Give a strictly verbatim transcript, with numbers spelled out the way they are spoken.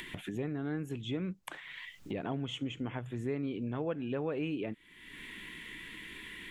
محفزاني ان انا انزل جيم، يعني او مش مش محفزاني ان هو اللي هو ايه يعني